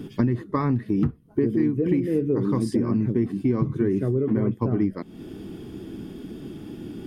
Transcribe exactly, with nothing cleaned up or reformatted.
Yn eich barn chi, beth yw prif achosion beichiogrwydd mewn pobl ifanc?